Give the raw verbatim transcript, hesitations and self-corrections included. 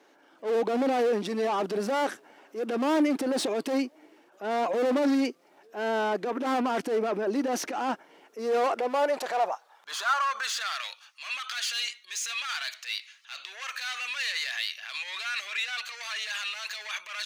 oo hogaaminayo injineer Cabdirasaaq iyo dhammaan inta la socotay culamadii gabdhaha maartay leaderska ah iyo dhammaan inta kaleba bishaaro bishaaro ma maqashay mise ma aragtay hadduu warkaada ma yahay ha moogaan horyaalka u haya hanaanka waxbarashada